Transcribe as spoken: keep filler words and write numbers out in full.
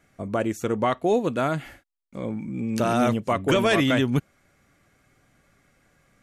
Бориса Рыбакова, да, так, говорили мы.